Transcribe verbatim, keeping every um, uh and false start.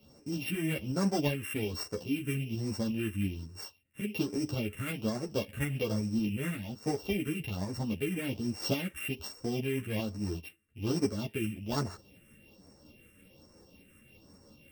is your number one source for E V news and reviews. Head to eco car guide dot com dot a u now for full details on the B Y D Cyc six four-wheel drive ute. Read about the one